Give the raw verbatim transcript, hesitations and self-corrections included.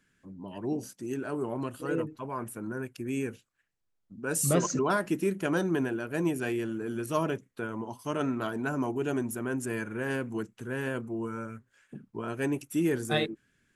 معروف تقيل قوي، عمر خيرت إيه، طبعا فنان كبير. بس بس وانواع كتير كمان من الاغاني زي ال- اللي ظهرت مؤخرا، مع انها موجوده من زمان، زي الراب والتراب و... واغاني كتير زي